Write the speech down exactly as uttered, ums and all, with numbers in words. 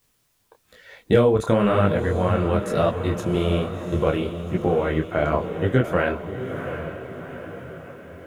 Yo, what's going on, everyone? What's up? It's me, your buddy, your boy, your pal, your good friend.